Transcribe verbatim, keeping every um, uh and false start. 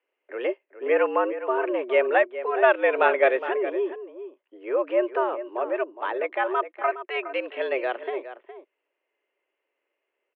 मेरो मन पर्ने गेमलाई पुनर्निर्माण गरेछन् नि। यो गेम त म मेरो बाल्यकालमा प्रत्येक दिन खेल्ने गर्थे।